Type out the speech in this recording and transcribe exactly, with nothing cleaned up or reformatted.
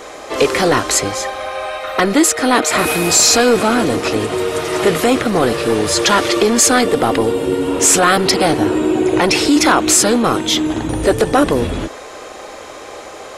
it collapses. And this collapse happens so violently that vapor molecules trapped inside the bubble slam together and heat up so much that the bubble